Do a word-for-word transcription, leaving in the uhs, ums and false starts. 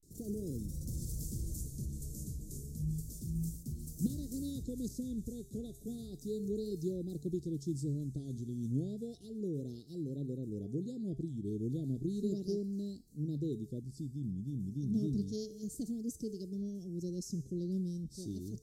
Maracanà come sempre, eccola qua, T M V Radio, Marco Piccolo e Cinzia Sant'Angeli di nuovo. Allora, allora, allora, allora, vogliamo aprire, vogliamo aprire Guarda, con una dedica, sì, dimmi, dimmi, dimmi. No, dimmi. Perché Stefano Discreti, che abbiamo avuto adesso un collegamento, sì. ha fatto